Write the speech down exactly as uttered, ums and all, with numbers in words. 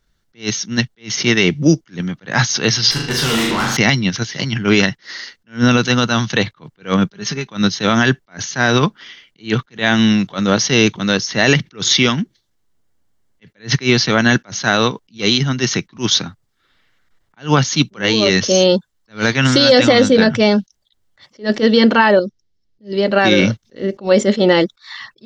es una especie de bucle, me parece. Ah, eso, eso, eso lo digo hace años, hace años lo vi, no, no lo tengo tan fresco, pero me parece que cuando se van al pasado, ellos crean, cuando hace, cuando se da la explosión, me parece que ellos se van al pasado y ahí es donde se cruza. Algo así por ahí okay. es. La verdad que no, sí, no la tengo o sea, sino que, sino que es bien raro. Es bien raro, sí. Como ese final.